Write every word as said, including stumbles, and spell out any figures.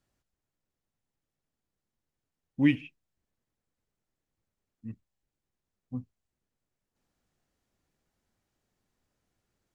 Oui. Mm.